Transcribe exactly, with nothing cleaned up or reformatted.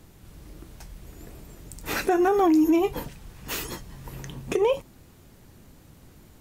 まだなのにね。